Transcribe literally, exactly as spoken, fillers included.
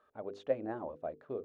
I would stay now if I could.